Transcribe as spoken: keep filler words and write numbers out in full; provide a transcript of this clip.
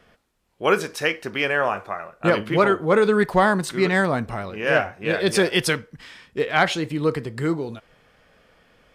What does it take to be an airline pilot? I yeah, mean, people, what are what are the requirements to be an airline pilot? Yeah, yeah. yeah it's yeah. a it's a it, actually, if you look at the Google,